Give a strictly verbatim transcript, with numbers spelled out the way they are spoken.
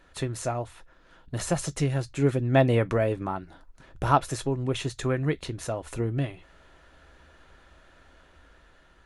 to himself, "Necessity has driven many a brave man. Perhaps this one wishes to enrich himself through me."